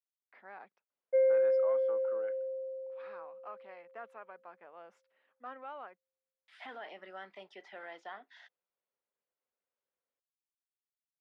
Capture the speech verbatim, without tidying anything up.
Correct. That is also correct. Wow. Okay, that's on my bucket list. Manuela. Hello, everyone. Thank you, Teresa.